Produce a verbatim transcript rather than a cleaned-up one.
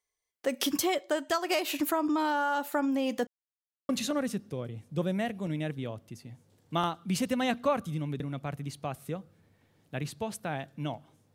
the, conti- the delegation from, uh, from the, the... Non ci sono recettori dove emergono i nervi ottici. Ma vi siete mai accorti di non vedere una parte di spazio? La risposta è no.